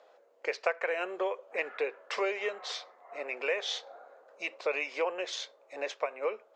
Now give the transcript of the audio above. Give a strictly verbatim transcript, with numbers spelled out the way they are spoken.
que está creando entre trillions en inglés y trillones en español.